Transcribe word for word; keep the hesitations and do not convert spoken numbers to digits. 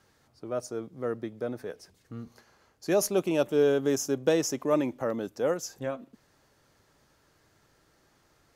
So that's a very big benefit. Mm. So just looking at the, these uh, basic running parameters. Yeah.